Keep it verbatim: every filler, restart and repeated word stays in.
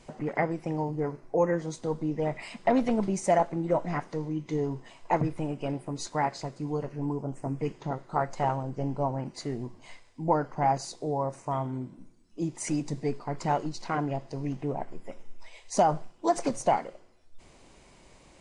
Your everything will, your orders will still be there. Everything will be set up, and you don't have to redo everything again from scratch like you would if you're moving from Big Cartel and then going to WordPress, or from Etsy to Big Cartel. Each time you have to redo everything. So let's get started.